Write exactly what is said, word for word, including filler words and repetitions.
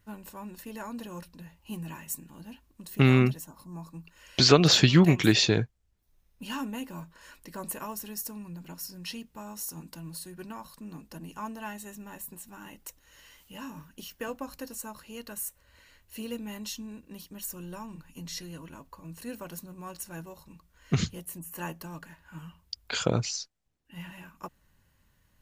an, an viele andere Orte hinreisen, oder? Und viele Mm, andere Sachen machen. besonders für Und du denkst, Jugendliche. ja, mega. Die ganze Ausrüstung und dann brauchst du so einen Skipass und dann musst du übernachten und dann die Anreise ist meistens weit. Ja, ich beobachte das auch hier, dass viele Menschen nicht mehr so lang in Skiurlaub kommen. Früher war das normal zwei Wochen. Jetzt sind es drei Tage. Ja, Krass. ja, ja.